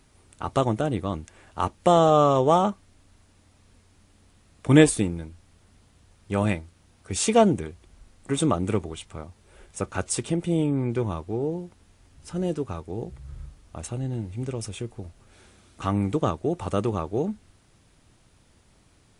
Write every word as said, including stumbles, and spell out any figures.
아빠건 딸이건 아빠와 보낼 수 있는 여행, 그 시간들을 좀 만들어 보고 싶어요. 그래서 같이 캠핑도 가고 산에도 가고, 아 산에는 힘들어서 싫고, 강도 가고 바다도 가고,